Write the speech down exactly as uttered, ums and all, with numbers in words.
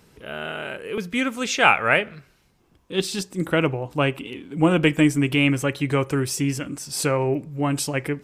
uh, it was beautifully shot, right? It's just incredible. Like, one of the big things in the game is like you go through seasons. So once like a,